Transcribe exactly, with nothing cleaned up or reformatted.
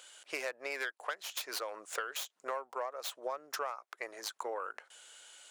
He had neither quenched his own thirst, nor brought us one drop in his gourd.